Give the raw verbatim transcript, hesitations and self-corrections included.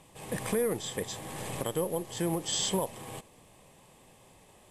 a clearance fit, but I don't want too much slop.